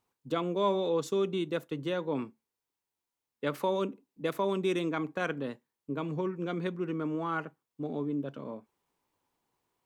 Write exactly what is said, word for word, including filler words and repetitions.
Jangowo o sodi defte jeegom ɗe fawndiri ngam tarde ngam hol ngam heblude mémoire mo o windata o.